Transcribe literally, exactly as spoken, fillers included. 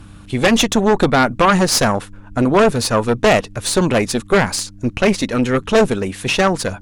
She ventured to walk about by herself and wove herself a bed of some blades of grass and placed it under a clover leaf for shelter.